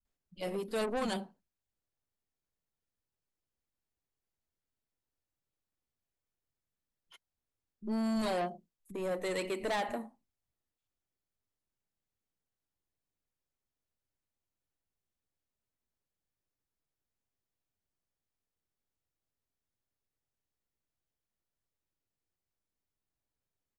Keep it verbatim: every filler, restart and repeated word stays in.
¿Ya has visto alguna? No, fíjate de qué trata.